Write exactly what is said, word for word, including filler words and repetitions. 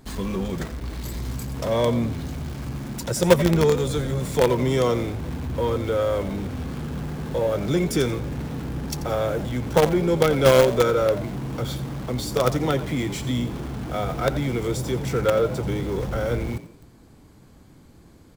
full load. Um, as some of you know, those of you who follow me on on um, on LinkedIn, uh, you probably know by now that um, I'm starting my PhD uh, at the University of Trinidad and Tobago, and